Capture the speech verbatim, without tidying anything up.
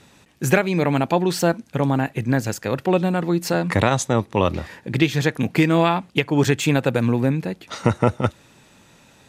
Zdravím Romana Pavluse. Romane, i dnes hezké odpoledne na Dvojce. Krásné odpoledne. Když řeknu kinoa, jakou řečí na tebe mluvím teď?